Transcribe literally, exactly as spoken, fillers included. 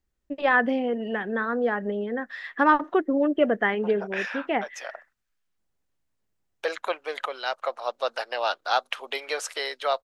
याद है, न, नाम याद नहीं है ना। हम आपको ढूंढ के बताएंगे वो, ठीक है। अच्छा, बिल्कुल बिल्कुल, आपका बहुत बहुत धन्यवाद। आप ढूंढेंगे उसके जो आप